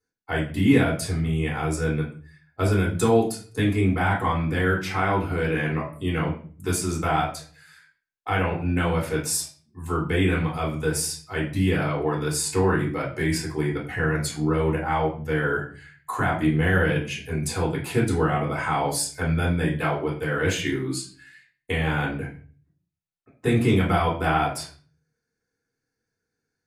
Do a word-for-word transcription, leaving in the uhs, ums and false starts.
idea to me as an as an adult thinking back on their childhood. And, you know, this is that, I don't know if it's verbatim of this idea or this story, but basically the parents rode out their crappy marriage until the kids were out of the house, and then they dealt with their issues. And thinking about that,